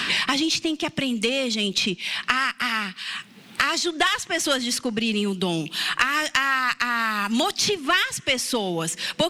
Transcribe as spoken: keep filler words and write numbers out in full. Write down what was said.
A gente tem que aprender, gente, a... a a ajudar as pessoas a descobrirem o dom, a, a, a motivar as pessoas, porque